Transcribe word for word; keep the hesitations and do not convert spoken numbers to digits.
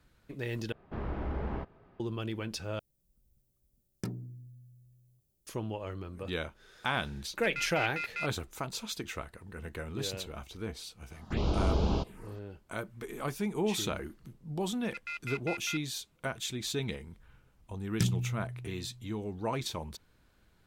They ended up, all the money went to her, from what I remember. Yeah. And great track. Oh, it's a fantastic track. I'm going to go and listen yeah. to it after this, I think. Um, yeah. uh, but I think also, Tune. wasn't it that what she's actually singing on the original track is "You're Right On"?